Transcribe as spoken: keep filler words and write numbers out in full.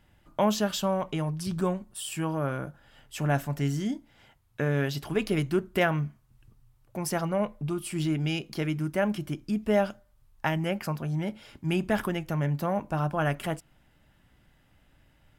En cherchant et en diguant sur, euh, sur la fantasy, euh, j'ai trouvé qu'il y avait d'autres termes concernant d'autres sujets, mais qu'il y avait d'autres termes qui étaient hyper annexes, entre guillemets, mais hyper connectés en même temps par rapport à la créativité.